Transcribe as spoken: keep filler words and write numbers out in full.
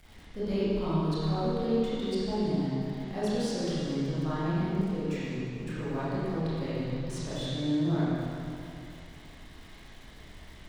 The date palm was probably introduced by man, as were certainly the vine and the fig tree, which were widely cultivated, especially in the north.